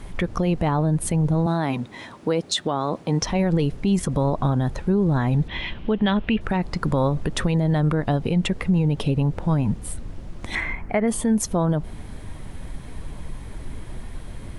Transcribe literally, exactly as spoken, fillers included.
strictly balancing the line, which, while entirely feasible on a through line, would not be practicable between a number of intercommunicating points. Edison's phone